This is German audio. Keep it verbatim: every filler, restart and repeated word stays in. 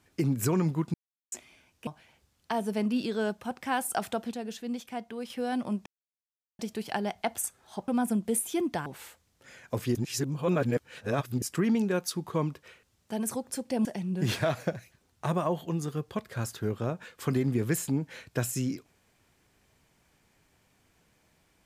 In so einem guten... Also wenn die ihre Podcasts auf doppelter Geschwindigkeit durchhören und dich durch alle Apps hoppe mal so ein bisschen drauf. Auf jeden Fall, wenn Streaming dazu kommt, dann ist ruckzuck der Ende. Ja, aber auch unsere Podcast-Hörer, von denen wir wissen, dass sie